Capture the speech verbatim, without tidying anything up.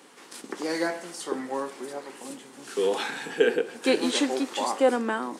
Yeah, I got this from work. We have a bunch of them. Cool. get, you should get, just get them out.